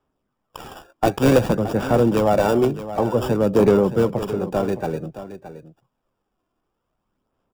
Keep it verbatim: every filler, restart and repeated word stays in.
Aquí les aconsejaron llevar a Amy a un conservatorio europeo por su notable talento.